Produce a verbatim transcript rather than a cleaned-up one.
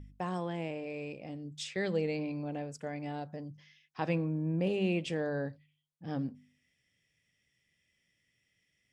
ballet and cheerleading when I was growing up, and having major um,